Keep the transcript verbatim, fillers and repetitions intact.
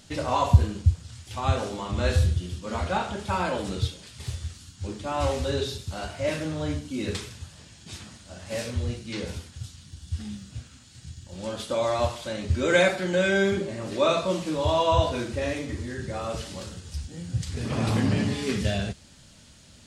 I often title my messages, but I got to title this one. We titled this A Heavenly Gift. A Heavenly Gift. I want to start off saying good afternoon and welcome to all who came to hear God's Word. Good afternoon to you, Doug.